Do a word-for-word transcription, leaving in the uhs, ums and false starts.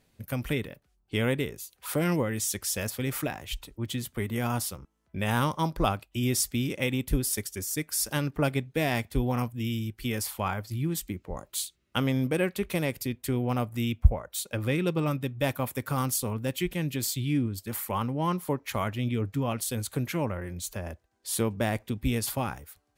Completed. Here it is. Firmware is successfully flashed, which is pretty awesome. Now unplug E S P eighty-two sixty-six and plug it back to one of the P S five's U S B ports. I mean, better to connect it to one of the ports available on the back of the console that you can just use the front one for charging your DualSense controller instead. So back to P S five.